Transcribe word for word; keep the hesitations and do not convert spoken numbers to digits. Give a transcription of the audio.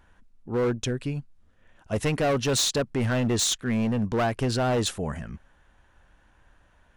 roared Turkey. "I think I'll just step behind his screen and black his eyes for him."